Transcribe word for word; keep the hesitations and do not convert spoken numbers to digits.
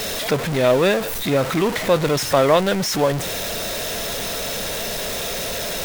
stopniały, jak lód pod rozpalonym słońcem.